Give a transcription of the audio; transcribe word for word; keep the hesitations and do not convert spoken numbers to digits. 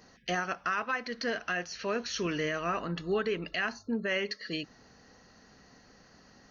Er arbeitete als Volksschullehrer und wurde im Ersten Weltkrieg